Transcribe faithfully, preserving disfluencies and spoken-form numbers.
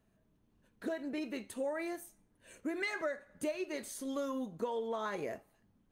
couldn't be victorious? Remember, David slew Goliath.